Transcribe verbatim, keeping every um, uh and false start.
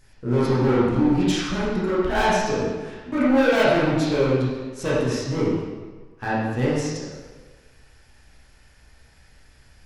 The little girl Blue, he tried to go past him, but wherever he turned, said the snake had vexed him.